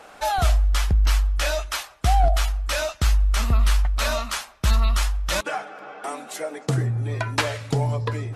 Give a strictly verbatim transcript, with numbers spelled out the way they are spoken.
I'm trying to crit neck on her beat.